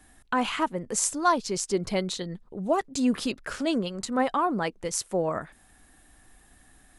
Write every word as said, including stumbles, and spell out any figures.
I haven't the slightest intention. What do you keep clinging to my arm like this for?